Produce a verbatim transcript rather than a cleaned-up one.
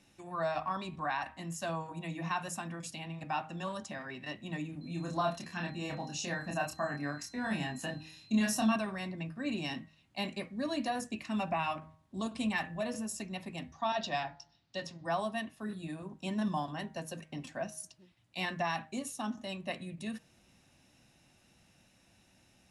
you're an Army brat, and so, you know, you have this understanding about the military that, you know, you, you would love to kind of be able to share because that's part of your experience, and, you know, some other random ingredient. And it really does become about looking at what is a significant project that's relevant for you in the moment, that's of interest, and that is something that you do